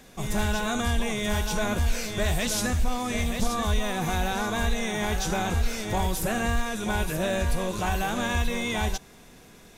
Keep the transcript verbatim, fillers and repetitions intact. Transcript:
محترم علی اکبر بهشت پایین پای حرم علی اکبر فاصله از مدح تو قلم علی اکبر.